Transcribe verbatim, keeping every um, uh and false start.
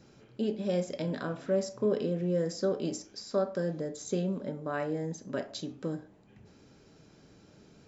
it has an alfresco area so it's sorta the same ambience but cheaper